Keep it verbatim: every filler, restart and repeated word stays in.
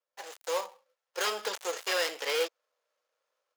Pronto surgió entre ellos